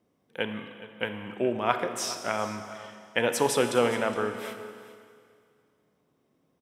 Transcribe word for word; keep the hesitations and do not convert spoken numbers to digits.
in, in all markets, um, and it's also doing a number of